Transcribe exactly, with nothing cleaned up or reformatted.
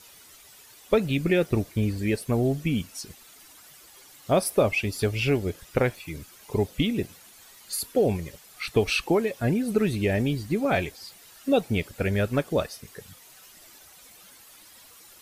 погибли от рук неизвестного убийцы. Оставшийся в живых Трофим Крупилин вспомнил, что в школе они с друзьями издевались над некоторыми одноклассниками.